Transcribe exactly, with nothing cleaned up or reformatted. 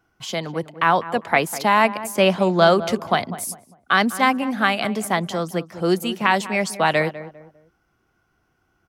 without the price tag, say hello to Quince. I'm snagging high-end essentials like cozy cashmere sweaters,